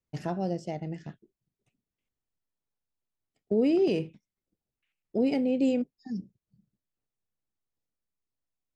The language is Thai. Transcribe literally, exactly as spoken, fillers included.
นะคะพอจะแชร์ได้ไหมคะอุ้ยอุ้ยอันนี้ดีมาก